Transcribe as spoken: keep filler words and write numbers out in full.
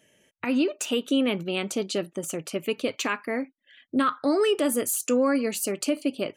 Are you taking advantage of the certificate tracker? Not only does it store your certificate